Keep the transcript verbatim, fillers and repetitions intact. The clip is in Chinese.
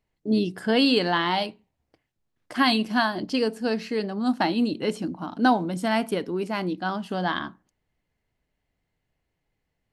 你可以来看一看这个测试能不能反映你的情况。那我们先来解读一下你刚刚说的啊。